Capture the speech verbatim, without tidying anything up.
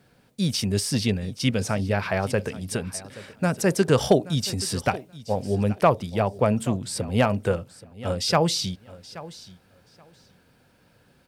疫情的事件呢，基本上应该还要再等一阵子。那在这个后疫情时代，我们到底要关注什么样的呃消息？